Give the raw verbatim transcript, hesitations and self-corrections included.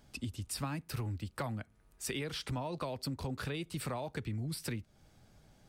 in die zweite Runde gegangen. Das erste Mal geht es um konkrete Fragen beim Austritt.